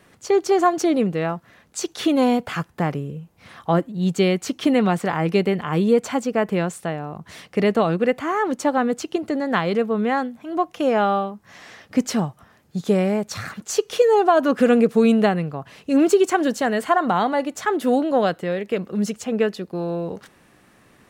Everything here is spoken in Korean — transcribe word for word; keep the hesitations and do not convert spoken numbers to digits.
칠칠삼칠 님도요. 치킨의 닭다리. 어, 이제 치킨의 맛을 알게 된 아이의 차지가 되었어요. 그래도 얼굴에 다 묻혀가며 치킨 뜯는 아이를 보면 행복해요. 그쵸? 이게 참 치킨을 봐도 그런 게 보인다는 거. 이 음식이 참 좋지 않아요? 사람 마음 알기 참 좋은 것 같아요. 이렇게 음식 챙겨주고.